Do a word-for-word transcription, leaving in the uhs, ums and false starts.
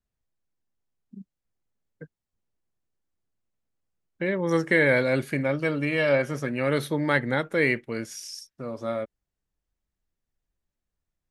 Sí, pues es que al, al final del día ese señor es un magnate y pues, o sea,